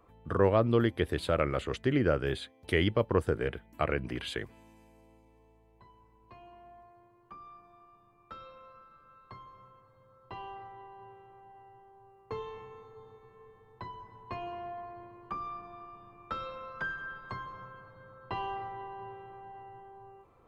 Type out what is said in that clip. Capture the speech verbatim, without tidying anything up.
rogándole que cesaran las hostilidades, que iba a proceder a rendirse.